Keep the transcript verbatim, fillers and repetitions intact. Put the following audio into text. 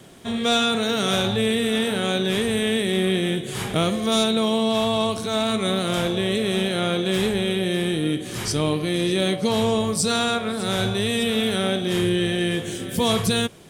علي علي أول آخر علی علی ساقی کوثر علی علی فاطمه